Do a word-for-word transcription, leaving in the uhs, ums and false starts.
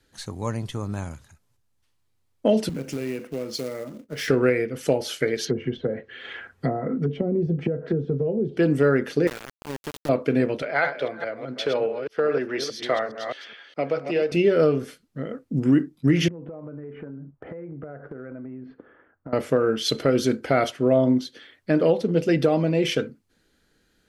awarding to America? Ultimately, it was a, a charade, a false face, as you say. Uh, the Chinese objectives have always been very clear. We've not been able to act on them until fairly recent times. Uh, but the idea of uh, re- regional domination, paying back their enemies uh, for supposed past wrongs, and ultimately domination.